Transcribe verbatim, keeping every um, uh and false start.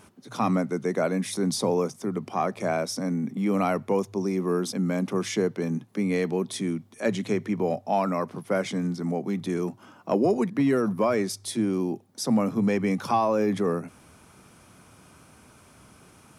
comment that they got interested in Sola through the podcast, and you and I are both believers in mentorship and being able to educate people on our professions and what we do. Uh, what would be your advice to someone who may be in college or